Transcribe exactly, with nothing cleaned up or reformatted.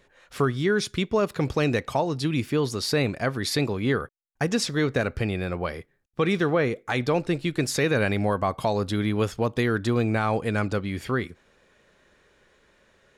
For years, people have complained that Call of Duty feels the same every single year. I disagree with that opinion in a way. But either way, I don't think you can say that anymore about Call of Duty with what they are doing now in M W three.